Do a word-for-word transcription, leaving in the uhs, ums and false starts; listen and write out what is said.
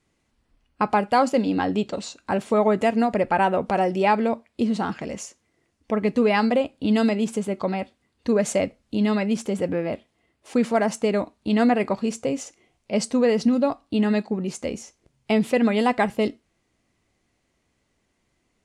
Apartaos de mí, malditos, al fuego eterno preparado para el diablo y sus ángeles. Porque tuve hambre y no me disteis de comer, tuve sed y no me disteis de beber, fui forastero y no me recogisteis, estuve desnudo y no me cubristeis, enfermo y en la cárcel